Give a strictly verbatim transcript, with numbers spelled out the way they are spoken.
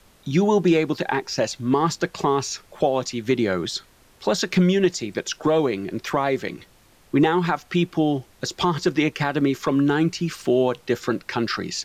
you will be able to access masterclass quality videos, plus a community that's growing and thriving. We now have people as part of the Academy from ninety-four different countries.